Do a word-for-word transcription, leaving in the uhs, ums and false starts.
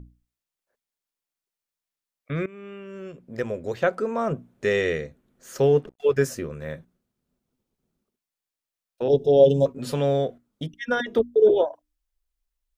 うーん、でもごひゃくまんって相当ですよね。相当あります。その、行けないところは、